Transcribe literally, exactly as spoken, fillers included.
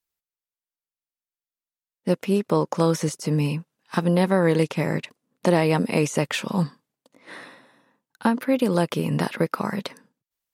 The people closest to me have never really cared that I am asexual. I'm pretty lucky in that regard.